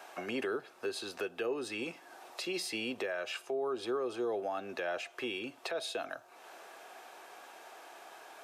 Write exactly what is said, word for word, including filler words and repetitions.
Meter, this is the Dozy T C four zero zero one P Test Center.